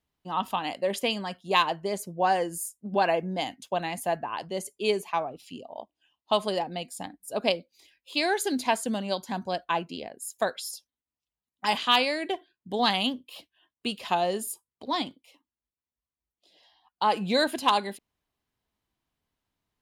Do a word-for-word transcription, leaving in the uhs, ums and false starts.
off on it. They're saying like, yeah, this was what I meant when I said that. This is how I feel. Hopefully that makes sense. Okay. Here are some testimonial template ideas. First, I hired blank because blank. Uh, your photography